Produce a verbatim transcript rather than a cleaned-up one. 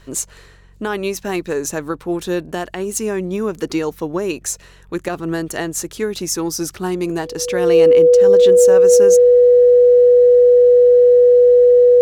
Nine newspapers have reported that ASIO knew of the deal for weeks, with government and security sources claiming that Australian intelligence services